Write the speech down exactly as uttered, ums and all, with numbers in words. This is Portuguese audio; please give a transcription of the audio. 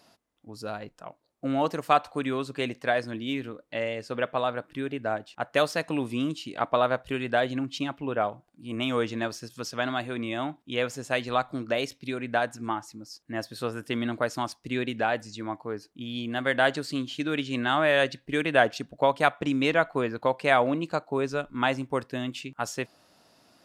usar e tal. Um outro fato curioso que ele traz no livro é sobre a palavra prioridade. Até o século vinte, a palavra prioridade não tinha plural. E nem hoje, né? Você, você vai numa reunião e aí você sai de lá com dez prioridades máximas, né? As pessoas determinam quais são as prioridades de uma coisa. E, na verdade, o sentido original era de prioridade. Tipo, qual que é a primeira coisa? Qual que é a única coisa mais importante a ser